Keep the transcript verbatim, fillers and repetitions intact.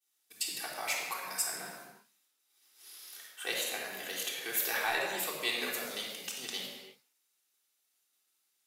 Die Tabaschko Konasana. Rechte Hand an die rechte Hüfte, halte die Verbindung vom linken Kniering.